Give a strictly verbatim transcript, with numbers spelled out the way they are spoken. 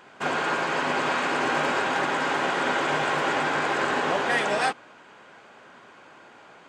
Okay, well that